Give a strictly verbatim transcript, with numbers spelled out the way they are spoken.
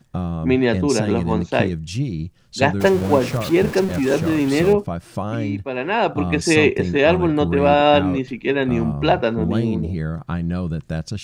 um, miniaturas, los bonsai. So gastan cualquier cantidad de dinero so find, y para nada, porque uh, ese, ese árbol no te va a dar ni siquiera ni un plátano. Uh, ni uno. Here, I know that that's a